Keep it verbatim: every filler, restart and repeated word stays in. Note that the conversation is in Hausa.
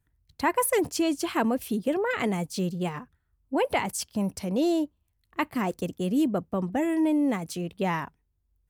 ta kasance jiha mafi girma a Najeriya, wanda a cikinta ne aka ƙirƙiri babban birnin Najeriya.